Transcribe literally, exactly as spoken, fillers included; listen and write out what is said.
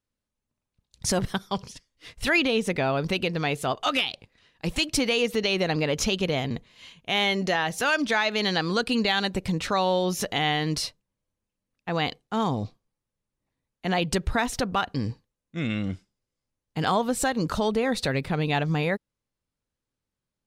So about three days ago, I'm thinking to myself, okay, I think today is the day that I'm going to take it in. And uh, so I'm driving and I'm looking down at the controls and I went, oh, and I depressed a button. Mm. And all of a sudden, cold air started coming out of my air.